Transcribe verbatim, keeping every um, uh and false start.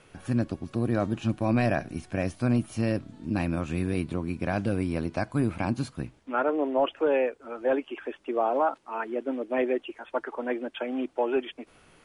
Crneto kulturi obično pomera iz prestonice, naime ožive i drugi gradovi, je li tako i u Francuskoj? Naravno, mnoštvo je velikih festivala, a jedan od najvećih, a svakako najznačajniji pozorišni